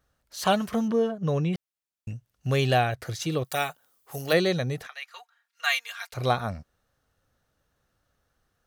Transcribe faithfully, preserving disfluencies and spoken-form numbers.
सानफ्रोमबो न'नि सोरगिदिं मैला थोरसि-लथा हुंलायलायनानै थानायखौ नायनो हाथारला आं।